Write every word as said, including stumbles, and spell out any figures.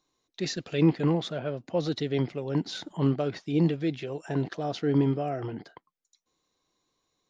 Discipline can also have a positive influence on both the individual and classroom environment.